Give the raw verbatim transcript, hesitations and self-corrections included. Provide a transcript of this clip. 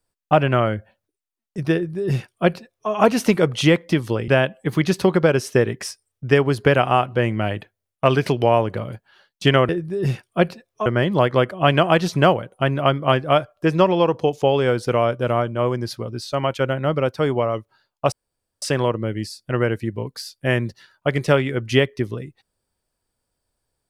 I don't know. The, the, I, I just think objectively that if we just talk about aesthetics, there was better art being made a little while ago. Do you know what I, I mean? Like, like I know, I just know it. I, I'm, I, I, there's not a lot of portfolios that I that I know in this world. There's so much I don't know, but I tell you what, I've I've seen a lot of movies and I read a few books, and I can tell you objectively,